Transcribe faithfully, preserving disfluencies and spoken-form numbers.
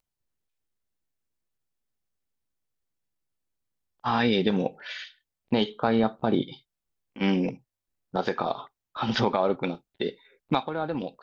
ああ、いえ、でも、ね、一回やっぱり、うん、なぜか肝臓が悪くなって、まあこれはでも